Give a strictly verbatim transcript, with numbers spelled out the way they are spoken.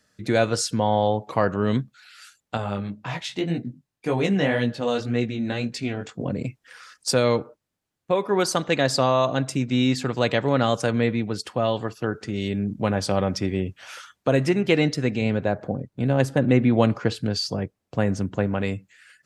We do have a small card room. Um, I actually didn't go in there until I was maybe nineteen or twenty. So poker was something I saw on T V, sort of like everyone else. I maybe was twelve or thirteen when I saw it on T V, but I didn't get into the game at that point. You know, I spent maybe one Christmas like playing some play money